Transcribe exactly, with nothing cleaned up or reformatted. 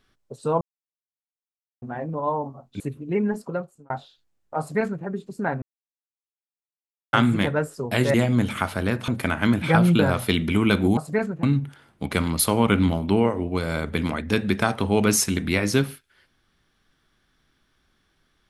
بس هو مع انه اه بس ليه الناس كلها ما بتسمعش؟ اصل في ناس ما بتحبش تسمع مزيكا عم بس اجي وبتاع. يعمل حفلات، كان عامل حفلة جامده. في البلو لاجون، اصل في ناس ما بتحبش. وكان مصور الموضوع وبالمعدات بتاعته هو بس اللي بيعزف.